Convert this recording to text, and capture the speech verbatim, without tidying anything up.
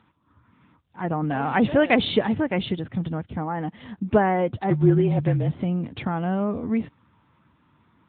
I don't know. I feel like I should. I feel like I should just come to North Carolina, but I really have been missing Toronto recently.